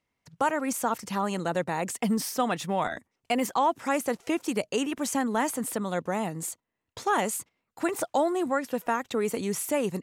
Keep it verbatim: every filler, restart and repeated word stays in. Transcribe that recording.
buttery soft Italian leather bags, and so much more. And is all priced at fifty to eighty percent less than similar brands. Plus, Quince only works with factories that use safe and